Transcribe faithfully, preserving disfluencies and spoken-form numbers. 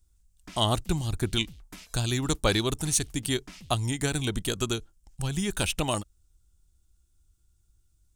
Art മാർക്കറ്റിൽ കലയുടെ പരിവർത്തനശക്തിക്ക് അംഗീകാരം ലഭിക്കാത്തത് വലിയ കഷ്ടമാണ്.